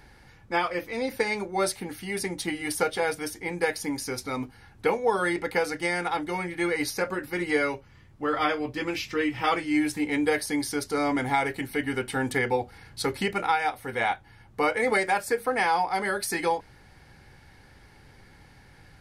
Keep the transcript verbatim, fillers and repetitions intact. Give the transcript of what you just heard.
Now, if anything was confusing to you, such as this indexing system, don't worry, because again, I'm going to do a separate video where I will demonstrate how to use the indexing system and how to configure the turntable. So keep an eye out for that. But anyway, that's it for now. I'm Eric Siegel.